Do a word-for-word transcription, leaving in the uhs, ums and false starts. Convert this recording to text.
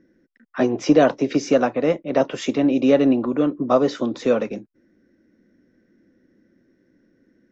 Aintzira artifizialak ere eratu ziren hiriaren inguruan babes funtzioarekin.